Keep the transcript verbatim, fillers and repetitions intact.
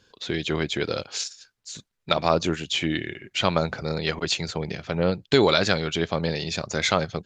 所以就会觉得，哪怕就是去上班，可能也会轻松一点。反正对我来讲，有这方面的影响，在上一份。